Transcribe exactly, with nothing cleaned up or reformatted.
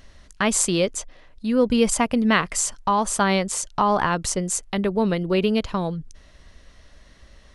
I see it. You will be a second Max, all science, all absence, and a woman waiting at home.